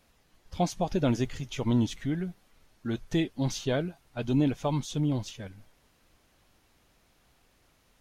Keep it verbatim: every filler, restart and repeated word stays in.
Transporté dans les écritures minuscules, le T oncial a donné la forme semi-onciale.